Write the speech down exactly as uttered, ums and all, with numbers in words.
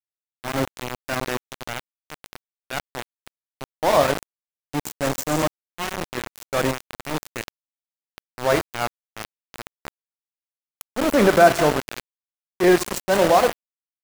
was he spent so much time here studying music right now. Another thing that bad children do is to spend a lot of